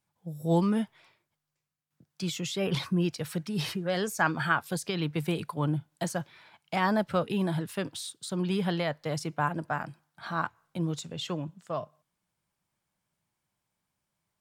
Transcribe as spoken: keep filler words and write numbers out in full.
rumme de sociale medier, fordi vi jo alle sammen har forskellige bevæggrunde. Altså Erna på enoghalvfems, som lige har lært det af sit barnebarn, har en motivation for